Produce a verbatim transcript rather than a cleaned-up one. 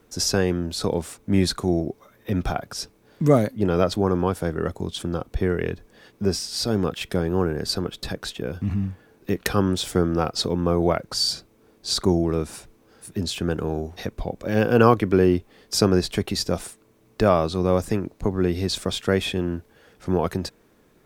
the same sort of musical impact. Right. You know, that's one of my favourite records from that period. There's so much going on in it, so much texture. Mm-hmm. It comes from that sort of Mo Wax school of instrumental hip-hop. And, and arguably some of this tricky stuff does, although I think probably his frustration, from what I can t-